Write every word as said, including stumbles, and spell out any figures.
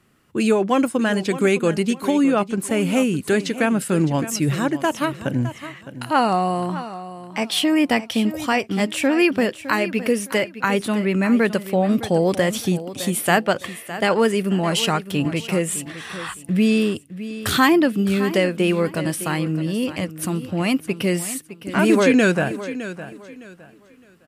Well, your wonderful manager, Gregor, did he call you up and say, hey, Deutsche Grammophon wants you? How did that happen? Oh, actually, that came quite naturally, but I because the, I don't remember the phone call that he, he said, but that was even more shocking because we kind of knew that they were going to sign me at some point because How did you know that?